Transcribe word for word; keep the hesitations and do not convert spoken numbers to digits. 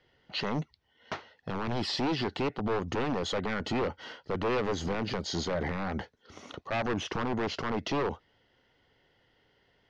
Ching. And when he sees you're capable of doing this, I guarantee you, the day of his vengeance is at hand. Proverbs twenty, verse twenty-two.